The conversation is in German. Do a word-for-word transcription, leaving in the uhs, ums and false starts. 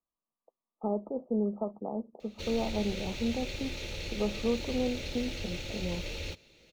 Heute sind im Vergleich zu früheren Jahrhunderten Überflutungen viel seltener.